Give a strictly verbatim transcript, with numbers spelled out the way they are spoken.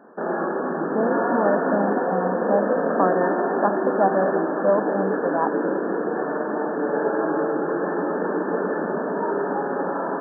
George Morrison and Ted Carter stuck together and filled in for that piece.